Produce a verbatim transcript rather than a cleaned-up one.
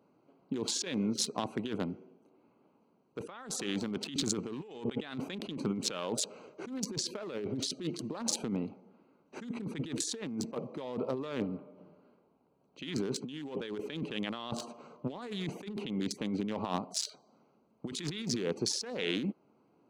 Your sins are forgiven. The Pharisees and the teachers of the law began thinking to themselves, who is this fellow who speaks blasphemy? Who can forgive sins but God alone? Jesus knew what they were thinking and asked, why are you thinking these things in your hearts? Which is easier, to say,